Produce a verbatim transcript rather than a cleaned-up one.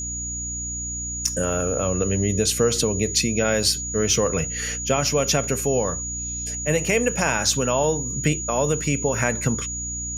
Uh, oh, let me read this first, so we'll get to you guys very shortly. Joshua chapter four. And it came to pass when all, all the people had completed